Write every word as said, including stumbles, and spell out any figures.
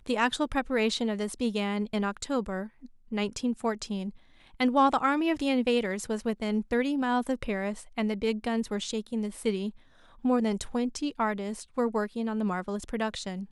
The actual preparation of this began in October nineteen fourteen, and while the army of the invaders was within thirty miles of Paris and the big guns were shaking the city, more than twenty artists were working on the marvelous production.